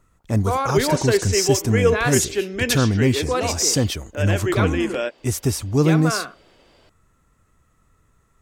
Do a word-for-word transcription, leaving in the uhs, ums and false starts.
And with but obstacles consistently in place, determination is, is essential in overcoming them. It's this willingness